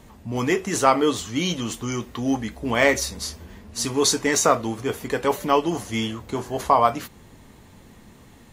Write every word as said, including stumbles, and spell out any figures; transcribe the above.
monetizar meus vídeos do YouTube com AdSense? Se você tem essa dúvida, fica até o final do vídeo que eu vou falar de